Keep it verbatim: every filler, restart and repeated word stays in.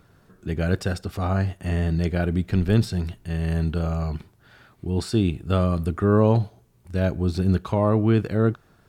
They got to testify, and they got to be convincing, and um, we'll see. The the girl that was in the car with Eric,